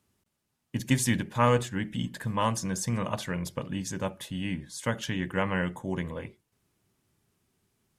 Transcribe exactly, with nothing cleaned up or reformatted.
It gives you the power to repeat commands in a single utterance but leaves it up to you. Structure your grammar accordingly.